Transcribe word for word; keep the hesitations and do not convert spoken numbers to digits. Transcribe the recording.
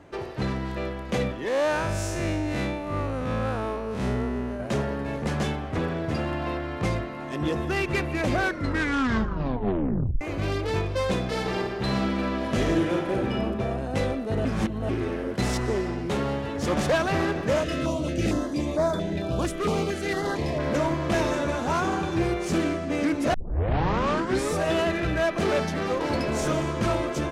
Yeah, I seen you. And you think if you hurt me, so tell him that you're gonna give me up. Whisper in his ear, no matter how you treat me. You tell him, said he'll never let you go. So don't you